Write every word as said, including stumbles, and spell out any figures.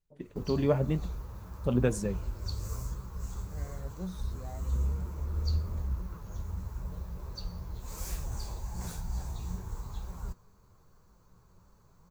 تقول لي واحد اتنين تصلي ده ازاي؟ آه، بص يعني